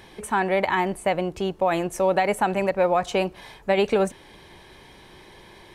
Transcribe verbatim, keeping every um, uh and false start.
six hundred seventy points. So that is something that we're watching very closely.